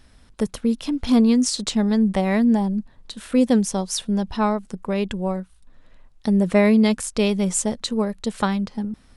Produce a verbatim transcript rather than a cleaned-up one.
The three companions determined there and then to free themselves from the power of the Grey Dwarf, and the very next day they set to work to find him.